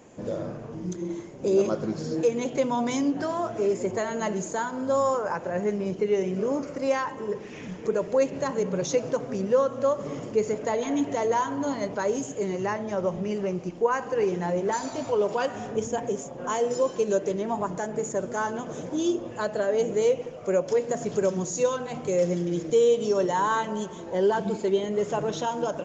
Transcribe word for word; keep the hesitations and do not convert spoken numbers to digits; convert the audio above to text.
Eh, en este momento eh, se están analizando a través del Ministerio de Industria propuestas de proyectos piloto que se estarían instalando en el país en el año dos mil veinticuatro y en adelante, por lo cual es, es algo que lo tenemos bastante cercano, y a través de propuestas y promociones que desde el Ministerio, la ANI, el LATU se vienen desarrollando a